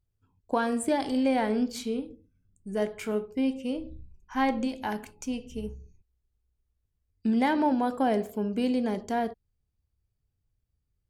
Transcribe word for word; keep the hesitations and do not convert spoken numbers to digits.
kuanzia ile ya nchi za tropiki hadi Aktiki. Mnamo mwaka wa elfu mbili na tatu